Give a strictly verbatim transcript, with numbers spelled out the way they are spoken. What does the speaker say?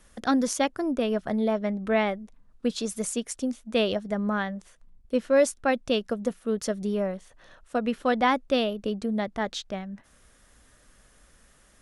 But on the second day of unleavened bread, which is the sixteenth day of the month, they first partake of the fruits of the earth, for before that day they do not touch them.